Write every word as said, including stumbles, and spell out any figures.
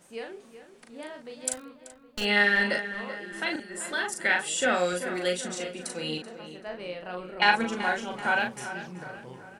And finally, this last graph shows the relationship between average and marginal product